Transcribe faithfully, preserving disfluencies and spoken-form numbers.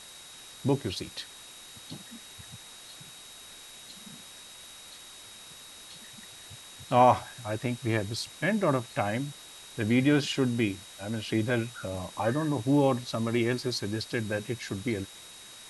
Book your seat. Oh, I think we have spent a lot of time. The videos should be, I mean, Sridhar, uh, I don't know who or somebody else has suggested that it should be a